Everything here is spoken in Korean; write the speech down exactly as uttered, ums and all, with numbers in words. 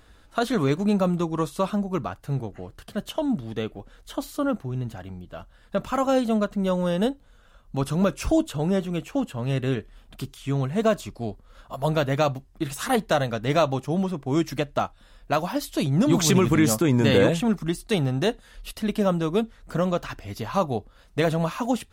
사실 외국인 감독으로서 한국을 맡은 거고 특히나 첫 무대고 첫 선을 보이는 자리입니다. 파라과이전 같은 경우에는 뭐 정말 초정예 중에 초정예를 이렇게 기용을 해가지고 뭔가 내가 이렇게 살아있다든가 내가 뭐 좋은 모습을 보여주겠다라고 할 수도 있는 욕심을 부분이거든요. 부릴 수도 있는데 네, 욕심을 부릴 수도 있는데 슈틸리케 감독은 그런 거 다 배제하고 내가 정말 하고 싶은